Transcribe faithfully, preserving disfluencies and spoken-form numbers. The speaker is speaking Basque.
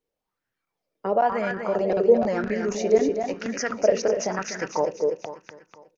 Abadeen koordinakundean bildu ziren ekintzak prestatzen hasteko.